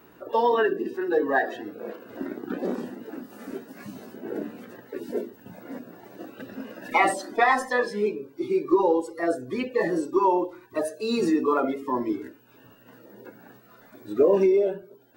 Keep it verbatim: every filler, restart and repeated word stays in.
All in a different direction. As fast as he, he goes, as deep as he goes, as easy it's gonna be for me. Let's go here.